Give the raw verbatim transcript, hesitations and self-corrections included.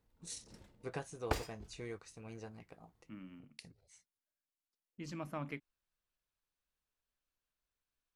部活動とかに注力してもいいんじゃないかなってうん。思います。飯島さんは結